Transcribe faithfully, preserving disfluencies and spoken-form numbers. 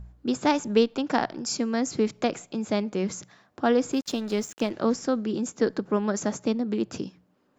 Besides baiting consumers with tax incentives, policy changes can also be instilled to promote sustainability.